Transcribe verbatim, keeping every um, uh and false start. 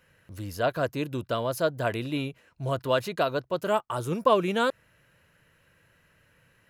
व्हिजाखातीर दूतावासांत धाडिल्लीं म्हत्वाचीं कागदपत्रां आजून पावलीं नात?